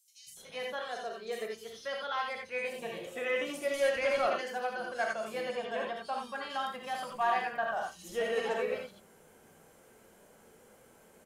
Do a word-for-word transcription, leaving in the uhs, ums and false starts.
ये सर मैं सर ये देखिए स्पेशल आ गया ट्रेडिंग के लिए ट्रेडिंग के लिए ट्रेडिंग के लिए जबरदस्त लैपटॉप। ये देखिए सर जब कंपनी लॉन्च किया तो बारह घंटा था। ये देखिए